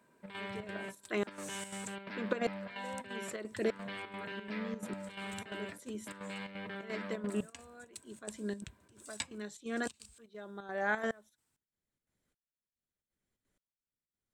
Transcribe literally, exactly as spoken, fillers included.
llevas, tengas impenetrable mi ser cree en mí mismo, solo existe. En el temblor y, fascina y fascinación ante tu llamarada